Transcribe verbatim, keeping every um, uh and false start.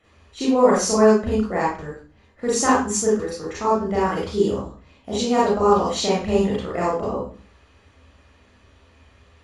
She wore a soiled pink wrapper. Her satin slippers were trodden down at heel, and she had a bottle of champagne at her elbow.